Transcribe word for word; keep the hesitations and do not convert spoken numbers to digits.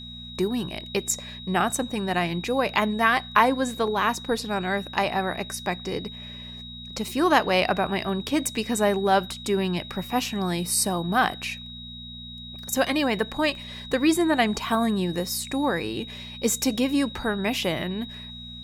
doing it. It's not something that I enjoy. And that I was the last person on earth I ever expected to feel that way about my own kids, because I loved doing it professionally so much. So anyway, the point, the reason that I'm telling you this story is to give you permission